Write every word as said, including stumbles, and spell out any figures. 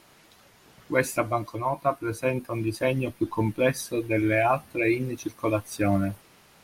Questa banconota presenta un disegno più complesso delle altre in circolazione.